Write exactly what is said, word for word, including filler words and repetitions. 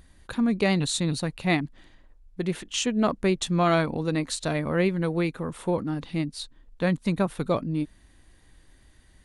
come again as soon as I can. But if it should not be tomorrow or the next day, or even a week or a fortnight hence, don't think I've forgotten you.